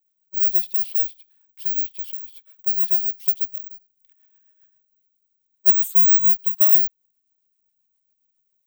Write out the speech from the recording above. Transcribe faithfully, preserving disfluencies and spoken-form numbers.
dwadzieścia sześć, trzydzieści sześć. Pozwólcie, że przeczytam. Jezus mówi tutaj